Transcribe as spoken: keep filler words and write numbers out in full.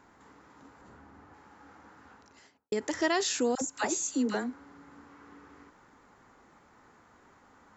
Это хорошо, спасибо.